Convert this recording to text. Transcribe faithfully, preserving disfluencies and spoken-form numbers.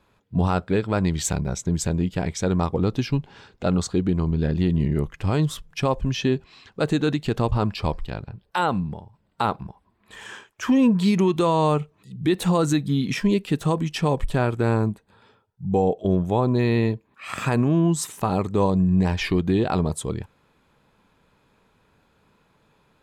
محقق و نویسنده است. نویسنده‌ای که اکثر مقالاتشون در نسخه بین‌المللی نیویورک تایمز چاپ میشه و تعدادی کتاب هم چاپ کردن. اما اما تو این گیرودار به تازگی ایشون یک کتابی چاپ کردند با عنوان هنوز فردا نشده علامت سوالی.